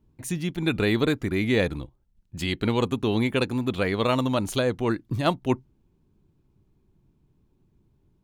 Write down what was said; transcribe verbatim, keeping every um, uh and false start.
Taxi ജീപ്പിന്റെ ഡ്രൈവറെ തിരയുകയായിരുന്നു. ജീപ്പിന് പുറത്ത് തൂങ്ങിക്കിടക്കുന്നത് ഡ്രൈവറാണെന്ന് മനസ്സിലായപ്പോൾ ഞാൻ പൊ